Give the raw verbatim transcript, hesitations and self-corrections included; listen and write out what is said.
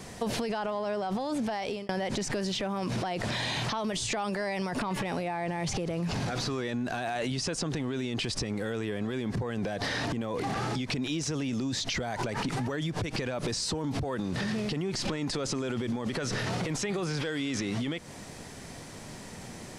Hopefully got all our levels, but you know that just goes to show how like how much stronger and more confident we are in our skating. Absolutely, and uh, you said something really interesting earlier and really important, that you know you can easily lose track. Like where you pick it up is so important. Mm-hmm. Can you explain to us a little bit more? Because in singles it's very easy. You make